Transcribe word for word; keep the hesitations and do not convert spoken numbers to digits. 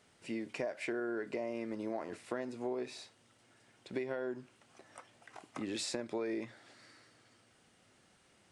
if you capture a game and you want your friend's voice to be heard, you just simply